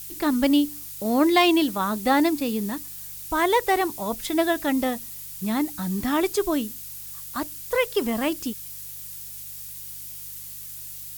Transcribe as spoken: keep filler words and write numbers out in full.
ഈ കമ്പനി ഓൺലൈനിൽ വാഗ്ദാനം ചെയ്യുന്ന പലതരം ഓപ്ഷനുകൾ കണ്ട് ഞാൻ അന്ധാളിച്ചുപോയി. അത്രയ്ക്ക് വെറൈറ്റി!